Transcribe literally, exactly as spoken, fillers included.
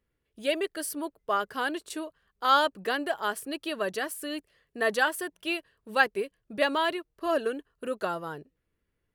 ییٚمہِ قٕسمُک پاخانہٕ چھُ آب گنٛدٕ آسنہٕ کہِ وجہہ سۭتۍ نجاست کہِ وتہِ بٮ۪مارِ پھٔہلُن رُکاوان۔